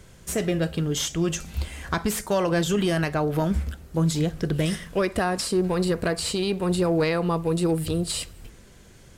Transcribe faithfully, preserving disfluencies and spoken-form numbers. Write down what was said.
Recebendo aqui no estúdio a psicóloga Juliana Galvão. Bom dia, tudo bem? Oi, Tati, bom dia para ti, bom dia, Welma, bom dia, ouvinte.